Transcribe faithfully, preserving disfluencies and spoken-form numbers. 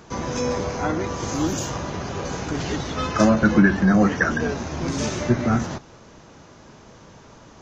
Galata Kulesi'ne hoş geldiniz. Lütfen.